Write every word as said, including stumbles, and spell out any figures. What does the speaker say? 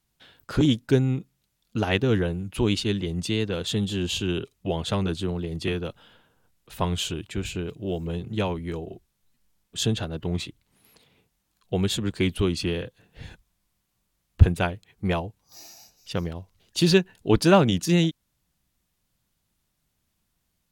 可以跟来的人做一些连接的，甚至是网上的这种连接的方式，就是我们要有生产的东西。我们是不是可以做一些盆栽苗小苗？其实我知道你之前